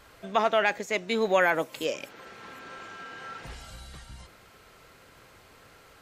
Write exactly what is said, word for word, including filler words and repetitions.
অব্যাহত ৰাখিছে বিহু বৰ আৰক্ষীয়ে।